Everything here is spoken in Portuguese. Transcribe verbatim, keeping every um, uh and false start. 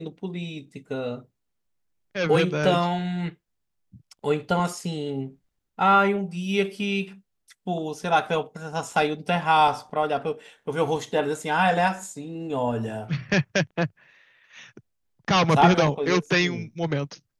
política. É Ou verdade. então, ou então assim, ai, um dia que, tipo, sei lá, que eu ela saiu do terraço pra olhar, pra eu, pra eu ver o rosto dela e dizer assim, ah, ela é assim, olha. Calma, Sabe? Uma perdão, coisa eu tenho um assim. momento.